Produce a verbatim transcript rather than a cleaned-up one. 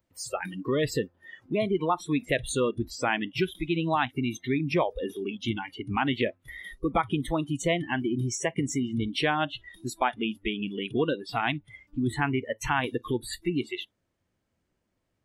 Simon Grayson. We ended last week's episode with Simon just beginning life in his dream job as Leeds United manager. But back in twenty ten and in his second season in charge, despite Leeds being in League One at the time, he was handed a tie at the club's fiercest